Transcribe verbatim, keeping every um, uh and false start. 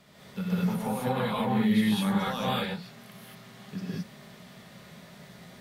The portfolio I want to use for my client is